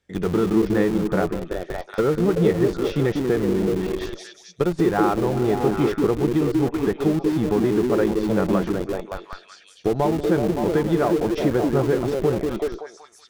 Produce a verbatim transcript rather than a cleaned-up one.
k dobrodružné výpravě. Rozhodně hezčí než temný. Brzy ráno mě totiž probudil zvuk tekoucí vody dopadající na dlažbu. Pomalu jsem otevíral oči ve snaze aspoň